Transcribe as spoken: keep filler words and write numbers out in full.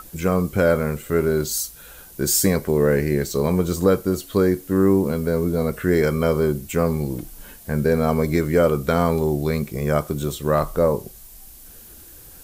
drum pattern for this this sample right here. So I'm gonna just let this play through, and then we're gonna create another drum loop, and then I'm gonna give y'all the download link, and y'all could just rock out.